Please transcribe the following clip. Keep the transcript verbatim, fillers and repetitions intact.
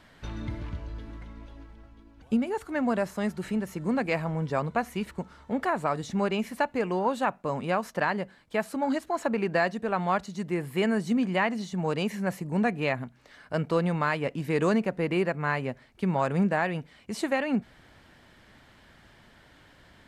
Em meio às comemorações do fim da Segunda Guerra Mundial no Pacífico, um casal de timorenses apelou ao Japão e à Austrália que assumam responsabilidade pela morte de dezenas de milhares de timorenses na Segunda Guerra. Antônio Maia e Verônica Pereira Maia, que moram em Darwin, estiveram em